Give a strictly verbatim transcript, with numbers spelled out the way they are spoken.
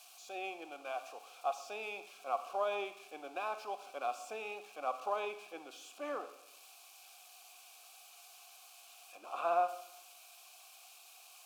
Sing in the natural. I sing and I pray in the natural, and I sing and I pray in the spirit. And I